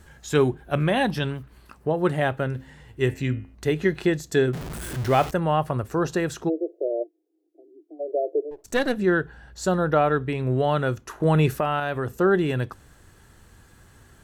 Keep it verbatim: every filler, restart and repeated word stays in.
So imagine what would happen if you take your kids to drop them off on the first day of school this fall, and you find out that instead of your son or daughter being one of twenty-five or thirty in a